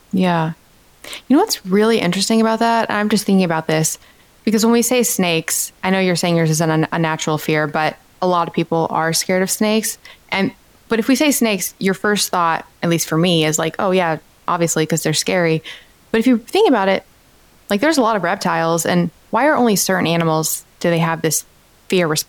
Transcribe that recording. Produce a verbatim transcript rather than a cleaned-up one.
Yeah. You know what's really interesting about that? I'm just thinking about this because when we say snakes, I know you're saying yours is an unnatural fear, but a lot of people are scared of snakes. And but if we say snakes, your first thought, at least for me, is like, oh yeah, obviously because they're scary. But if you think about it, like there's a lot of reptiles, and why are only certain animals do they have this fear res-